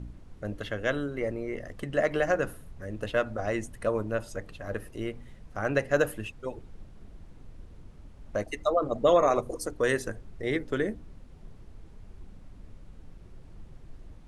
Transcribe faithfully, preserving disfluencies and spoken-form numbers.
فانت شغال يعني اكيد لاجل هدف، يعني انت شاب عايز تكون نفسك مش عارف ايه، فعندك هدف للشغل. فاكيد طبعا هتدور على فرصه كويسه. ايه بتقول ايه؟